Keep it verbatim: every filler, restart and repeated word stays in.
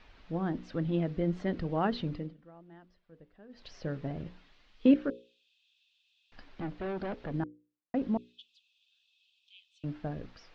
Once, when he had been sent to Washington to draw maps for the Coast Survey, he forgot and filled up the night marches with dancing folks.